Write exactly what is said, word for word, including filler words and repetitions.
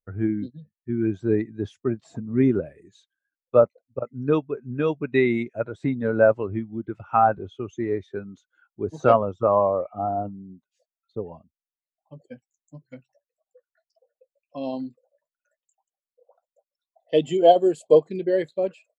who mm-hmm. who is the, the sprints and relays, but but nobody nobody at a senior level who would have had associations with okay. Salazar and so on. Okay, okay. Um, had you ever spoken to Barry Fudge?